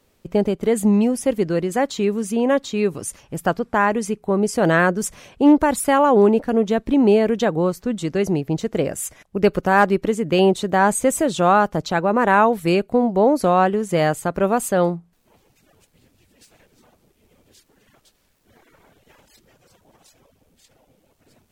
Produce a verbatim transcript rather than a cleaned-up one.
oitenta e três mil servidores ativos e inativos, estatutários e comissionados, em parcela única no dia primeiro de agosto de dois mil e vinte e três. O deputado e presidente da C C J, Tiago Amaral, vê com bons olhos essa aprovação.